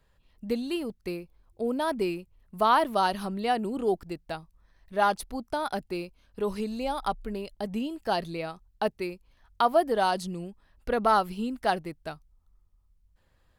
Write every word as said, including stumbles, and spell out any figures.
ਦਿੱਲੀ ਉੱਤੇ ਉਨ੍ਹਾਂ ਦੇ ਵਾਰ ਵਾਰ ਹਮਲਿਆਂ ਨੂੰ ਰੋਕ ਦਿੱਤਾ, ਰਾਜਪੂਤਾਂ ਅਤੇ ਰੋਹਿਲਿਆਂ ਆਪਣੇ ਅਧੀਨ ਕਰ ਲਿਆ ਅਤੇ ਅਵਧ ਰਾਜ ਨੂੰ ਪ੍ਰਭਾਵਹੀਣ ਕਰ ਦਿੱਤਾ।